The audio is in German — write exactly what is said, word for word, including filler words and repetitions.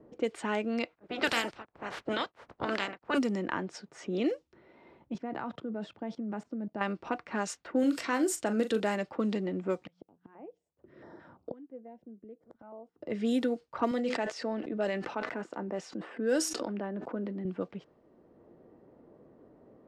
dir zeigen, wie du deinen Podcast nutzt, um deine Kundinnen anzuziehen. Ich werde auch darüber sprechen, was du mit deinem Podcast tun kannst, damit du deine Kundinnen wirklich erreichst. Und wir werfen einen Blick drauf, wie du Kommunikation über den Podcast am besten führst, um deine Kundinnen wirklich